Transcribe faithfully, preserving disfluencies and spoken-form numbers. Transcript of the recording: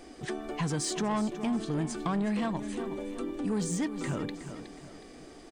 has a strong influence on your health. Your zip code